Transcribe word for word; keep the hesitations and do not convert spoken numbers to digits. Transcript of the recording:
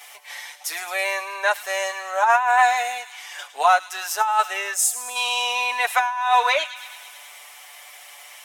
doing nothing right. What does all this mean if I wait